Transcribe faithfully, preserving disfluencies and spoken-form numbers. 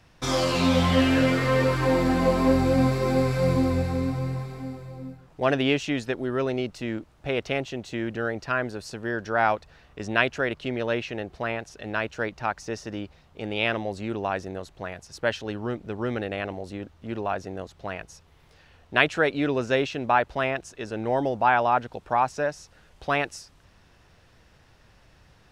One of the issues that we really need to pay attention to during times of severe drought is nitrate accumulation in plants and nitrate toxicity in the animals utilizing those plants, especially rum the ruminant animals utilizing those plants. Nitrate utilization by plants is a normal biological process. Plants